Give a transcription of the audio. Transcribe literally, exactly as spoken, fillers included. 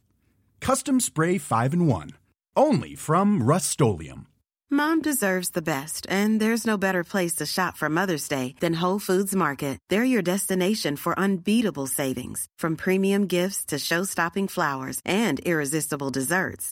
Custom Spray five in one. Only from Rust-Oleum. Mom deserves the best, and there's no better place to shop for Mother's Day than Whole Foods Market. They're your destination for unbeatable savings, from premium gifts to show-stopping flowers and irresistible desserts.